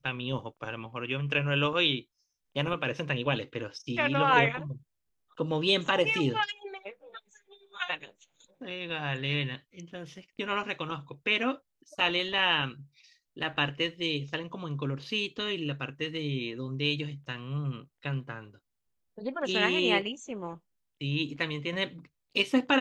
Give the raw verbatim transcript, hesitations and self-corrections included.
a mi ojo. Pues a lo mejor yo entreno el ojo y ya no me parecen tan iguales, pero sí Ya no los veo hagas. como, como bien parecidos. No hagas. Ay, Galena. Entonces yo no los reconozco, pero sale la, la parte de, salen como en colorcito y la parte de donde ellos están cantando. Oye, pero suena Y, genialísimo. sí, y también tiene, esa es para